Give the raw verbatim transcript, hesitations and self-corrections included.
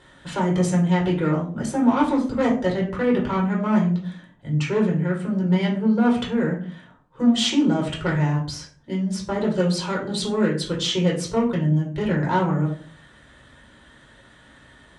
sighed this unhappy girl, by some awful threat that had preyed upon her mind, and driven her from the man who loved her, whom she loved perhaps, in spite of those heartless words which she had spoken in the bitter hour of